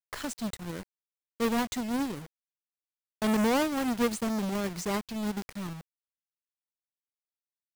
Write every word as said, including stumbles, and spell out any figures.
accustomed to her, they want to rule. And the more one gives them, the more exacting they become.